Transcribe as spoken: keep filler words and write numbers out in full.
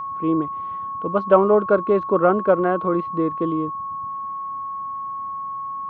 Free में। तो बस डाउनलोड करके इसको रन करना है थोड़ी सी देर के लिए।